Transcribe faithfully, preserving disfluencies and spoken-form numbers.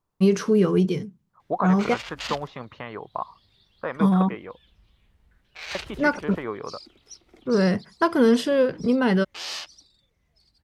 易出油一点。我感觉可能是中性偏油吧，但也没有特别油。它 T 七其实是有油的。对，那可能是你买的